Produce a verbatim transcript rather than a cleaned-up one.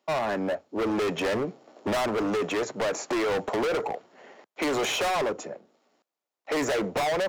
non-religion, non-religious, but still political. He's a charlatan. He's a bona